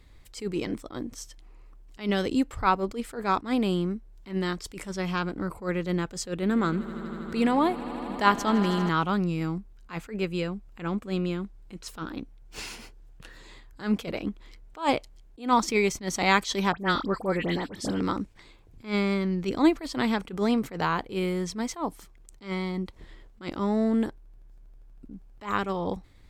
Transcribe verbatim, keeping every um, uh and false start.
to be influenced. I know that you probably forgot my name, and that's because I haven't recorded an episode in a month. But you know what? That's on me, not on you. I forgive you. I don't blame you. It's fine. I'm kidding. But in all seriousness, I actually have not recorded an episode a month. And the only person I have to blame for that is myself and my own battle